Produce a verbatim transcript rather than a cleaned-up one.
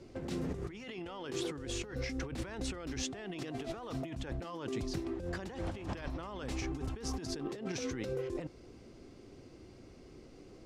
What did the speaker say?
Creating knowledge through research to advance our understanding and develop new technologies. Connecting that knowledge with business and industry and